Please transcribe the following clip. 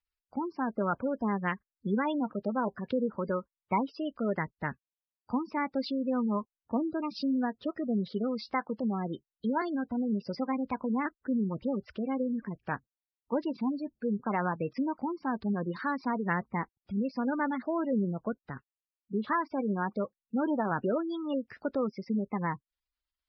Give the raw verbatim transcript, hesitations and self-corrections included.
コンサートはポーターが祝いの言葉をかけるほど大成功だった。コンサート終了後、コンドラ神は局部に披露したこともあり、祝いのために注がれたコニャックにも手をつけられなかった。ごじさんじゅっぷんからは別のコンサートのリハーサルがあったためそのままホールに残った。リハーサルの後、ノルガは病院へ行くことを勧めたが、